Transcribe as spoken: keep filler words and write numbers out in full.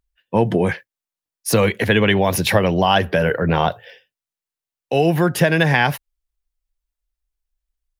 Oh boy. So if anybody wants to try to live bet it or not, over ten and a half.